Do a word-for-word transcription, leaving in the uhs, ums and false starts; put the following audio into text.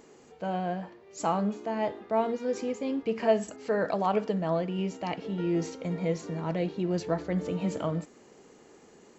the songs that Brahms was using, because for a lot of the melodies that he used in his sonata, he was referencing his own